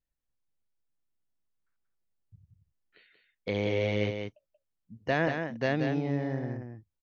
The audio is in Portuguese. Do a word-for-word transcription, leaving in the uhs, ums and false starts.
É, da, da minha,